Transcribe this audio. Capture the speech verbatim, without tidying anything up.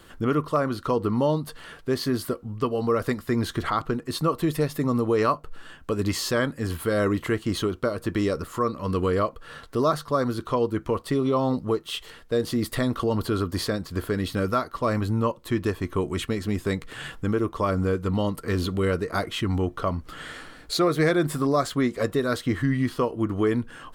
The middle climb is called the Mont. This is the, the one where I think things could happen. It's not too testing on the way up, but the descent is very tricky, so it's better to be at the front on the way up. The last climb is called the Portillon, which then sees ten kilometres of descent to the finish. Now, that climb is not too difficult, which makes me think the middle climb, the, the Mont, is where the action will come. So as we head into the last week, I did ask you who you thought would win.